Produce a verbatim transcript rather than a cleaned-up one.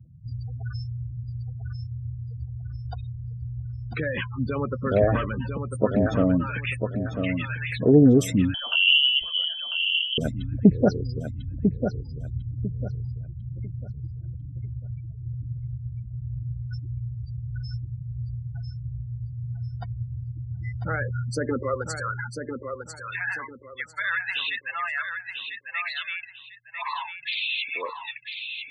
Okay, I'm done with the first department. I'm done with the first department. Fucking time. I wasn't listening. Alright, second apartment's done. Second apartment's done. Second apartment's done.